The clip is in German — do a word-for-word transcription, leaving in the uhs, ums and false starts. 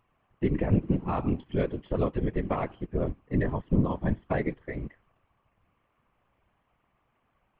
Den ganzen Abend flirtet Charlotte mit dem Barkeeper in der Hoffnung auf ein Freigetränk.